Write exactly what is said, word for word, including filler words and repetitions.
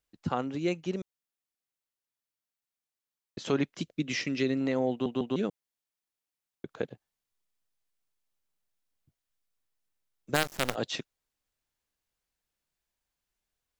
Tanrı'ya girme, soliptik bir düşüncenin ne olduğu diyor yukarı. Ben sana açık